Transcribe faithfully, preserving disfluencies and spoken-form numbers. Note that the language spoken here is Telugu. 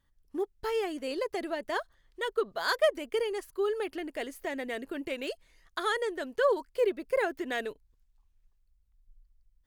ముప్పై అయిదేళ్ళ తరువాత నాకు బాగా దగ్గరైన స్కూల్మేట్లను కలుస్తానని అనుకుంటేనే ఆనందంతో ఉక్కిరిబిక్కిరి అవుతున్నాను.